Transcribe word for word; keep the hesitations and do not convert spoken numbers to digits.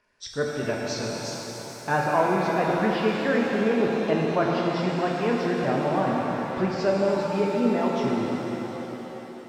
Scripted episodes. As always, I'd appreciate hearing from you with any questions you'd like answered down the line. Please send those via email to